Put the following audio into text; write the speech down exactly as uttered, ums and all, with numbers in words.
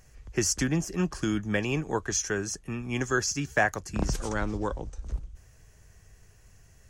His students include many in orchestras and university faculties around the world.